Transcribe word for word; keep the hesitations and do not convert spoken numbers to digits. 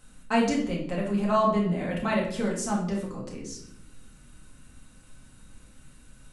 I did think that if we had all been there, it might have cured some difficulties.